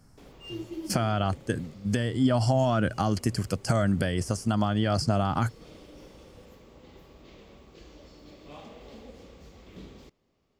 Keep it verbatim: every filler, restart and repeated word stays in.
För att det, jag har alltid trott att turn-based, alltså när man gör såna här